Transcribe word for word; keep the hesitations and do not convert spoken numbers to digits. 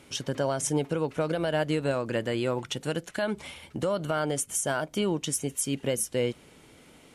Slušate talasanje prvog programa Radio Beograda i ovog četvrtka do dvanaest sati učesnici predstoje